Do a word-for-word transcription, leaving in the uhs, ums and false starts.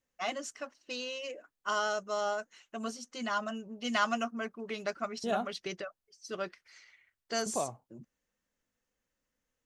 kleines Café, aber da muss ich die Namen, die Namen nochmal googeln, da komme ich ja. nochmal später auf dich zurück. Das, Super.